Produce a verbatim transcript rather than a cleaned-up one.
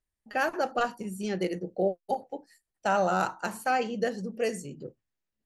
cada partezinha dele do corpo, tá lá as saídas do presídio.